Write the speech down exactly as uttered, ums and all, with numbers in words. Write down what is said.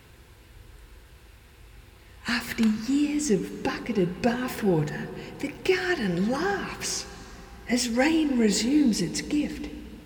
After years of bucketed bathwater, the garden laughs as rain resumes its gift.